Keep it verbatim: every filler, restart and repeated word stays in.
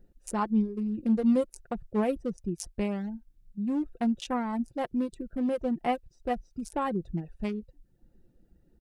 Suddenly, in the midst of greatest despair, youth and chance led me to commit an act that decided my fate.